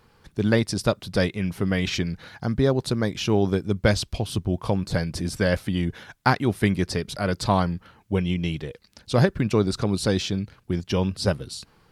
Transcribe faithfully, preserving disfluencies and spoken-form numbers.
the latest up-to-date information and be able to make sure that the best possible content is there for you at your fingertips at a time when you need it. So I hope you enjoyed this conversation with John Severs.